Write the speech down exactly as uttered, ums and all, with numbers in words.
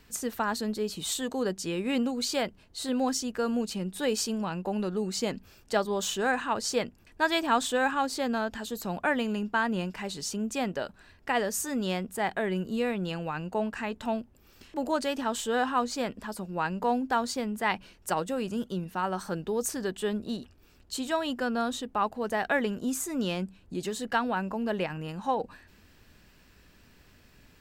次发生这起事故的捷运路线是墨西哥目前最新完工的路线，叫做十二号线。那这条十二号线呢，它是从二零零八年开始兴建的，盖了四年，在二零一二年完工开通。不过这条十二号线它从完工到现在早就已经引发了很多次的争议，其中一个呢是包括在二零一四年，也就是刚完工的两年后，